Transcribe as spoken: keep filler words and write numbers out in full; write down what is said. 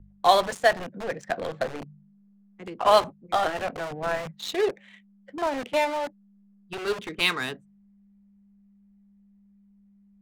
all of a sudden, ooh, I just got a little fuzzy. I did. Oh, oh, I don't know why. Shoot. Come on, camera. You moved your camera.